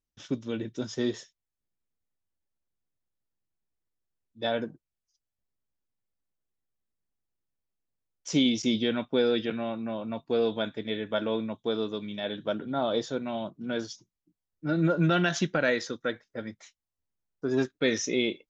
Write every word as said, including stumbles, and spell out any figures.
fútbol, entonces, la verdad, sí, sí, yo no puedo, yo no, no, no puedo mantener el balón, no puedo dominar el balón, no, eso no, no es, no, no, no nací para eso prácticamente. Entonces, pues, eh,